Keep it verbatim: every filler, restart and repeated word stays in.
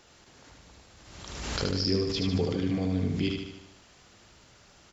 как сделать имбирь лимонный имбирь